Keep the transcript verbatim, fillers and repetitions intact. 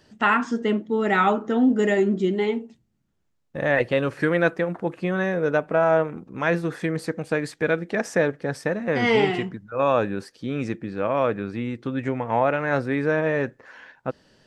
espaço temporal tão grande, né? É, que aí no filme ainda tem um pouquinho, né? Dá pra. Mais do filme você consegue esperar do que a série, porque a série é vinte É, episódios, quinze episódios e tudo de uma hora, né? Às vezes é.